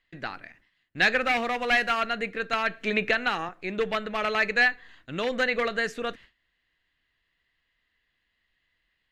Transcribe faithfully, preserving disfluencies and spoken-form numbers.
ಇದ್ದಾರೆ. ನಗರದ ಹೊರವಲಯದ ಅನಧಿಕೃತ ಕ್ಲಿನಿಕ್ ಅನ್ನ ಇಂದು ಬಂದ್ ಮಾಡಲಾಗಿದೆ. ನೋಂದಣಿಗೊಳ್ಳದೆ ಸುರತ್